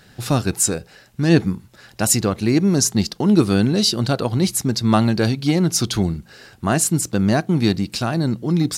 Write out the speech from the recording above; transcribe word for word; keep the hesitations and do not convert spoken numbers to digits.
Sofaritze, Milben. Dass sie dort leben, ist nicht ungewöhnlich und hat auch nichts mit mangelnder Hygiene zu tun. Meistens bemerken wir die kleinen, unliebsame